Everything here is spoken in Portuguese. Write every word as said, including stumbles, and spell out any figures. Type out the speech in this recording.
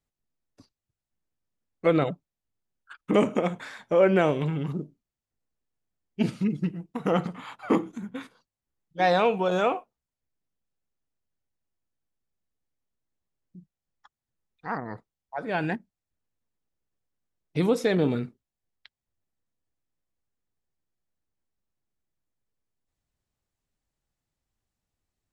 Ou não? Ou não? Ganhou, bolão? Ah, tá ligado, né? E você, meu mano?